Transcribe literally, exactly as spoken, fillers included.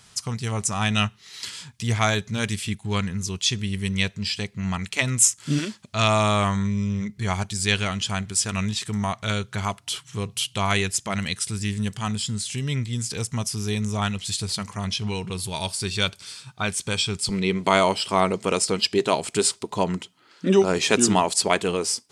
Es kommt jeweils eine, die halt, ne, die Figuren in so Chibi-Vignetten stecken, man kennt's. Mhm. Ähm, ja, hat die Serie anscheinend bisher noch nicht gema- äh, gehabt, wird da jetzt bei einem exklusiven japanischen Streaming-Dienst erstmal zu sehen sein, ob sich das dann Crunchyroll oder so auch sichert, als Special zum Nebenbei ausstrahlen, ob wir das dann später auf Disc bekommt. Jo, äh, ich schätze jo. mal auf Zweiteres.